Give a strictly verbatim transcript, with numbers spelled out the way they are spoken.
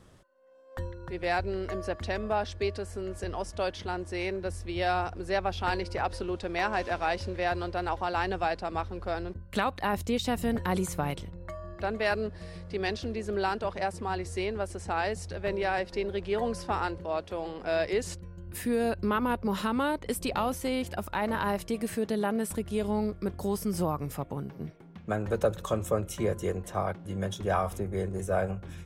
Wir werden im September spätestens in Ostdeutschland sehen, dass wir sehr wahrscheinlich die absolute Mehrheit erreichen werden und dann auch alleine weitermachen können. Glaubt AfD-Chefin Alice Weidel. Dann werden die Menschen in diesem Land auch erstmalig sehen, was es heißt, wenn die AfD in Regierungsverantwortung äh, ist. Für Mamat Mohammad ist die Aussicht auf eine AfD-geführte Landesregierung mit großen Sorgen verbunden. Man wird damit konfrontiert jeden Tag. Die Menschen, die AfD wählen, die sagen,